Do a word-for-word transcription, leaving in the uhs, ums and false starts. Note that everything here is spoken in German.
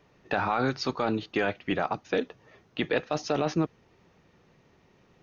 Der Hagelzucker nicht direkt wieder abfällt, gib etwas zerlassene